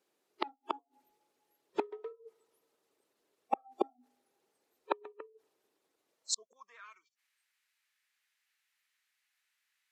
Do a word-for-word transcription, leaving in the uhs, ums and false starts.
そこである。